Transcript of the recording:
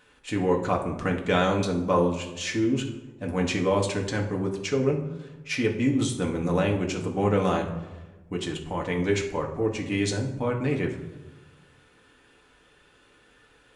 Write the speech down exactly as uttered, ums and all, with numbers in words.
She wore cotton print gowns and bulged shoes, and when she lost her temper with the children, she abused them in the language of the borderline, which is part English, part Portuguese, and part native.